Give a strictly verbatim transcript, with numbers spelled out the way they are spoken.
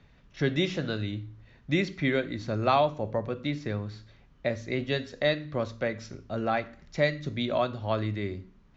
Traditionally, this period is allowed for property sales, as agents and prospects alike tend to be on holiday.